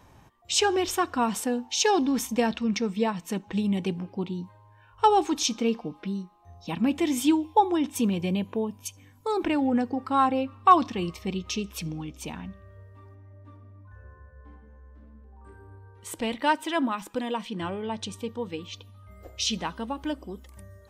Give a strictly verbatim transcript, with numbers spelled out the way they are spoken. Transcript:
Și-au mers acasă și-au dus de atunci o viață plină de bucurii. Au avut și trei copii, iar mai târziu o mulțime de nepoți, împreună cu care au trăit fericiți mulți ani. Sper că ați rămas până la finalul acestei povești și dacă v-a plăcut,